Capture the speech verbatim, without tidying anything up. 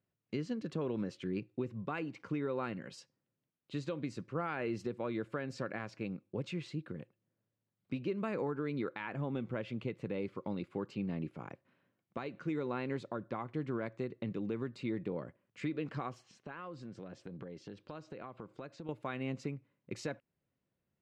isn't a total mystery with bite clear aligners. Just don't be surprised if all your friends start asking, what's your secret? Begin by ordering your at-home impression kit today for only fourteen ninety-five. Bite clear aligners are doctor-directed and delivered to your door. Treatment costs thousands less than braces, plus they offer flexible financing, except